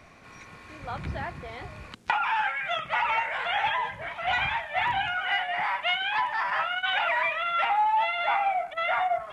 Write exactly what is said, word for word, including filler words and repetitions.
He loves that dance.